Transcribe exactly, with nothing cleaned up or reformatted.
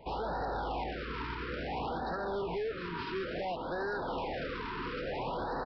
Turn a little bit and see it back there.